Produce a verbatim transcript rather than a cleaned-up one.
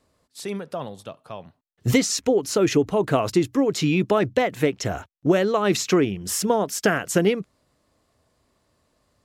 see mcdonalds dot com. This Sports Social podcast is brought to you by BetVictor, where live streams, smart stats and imp-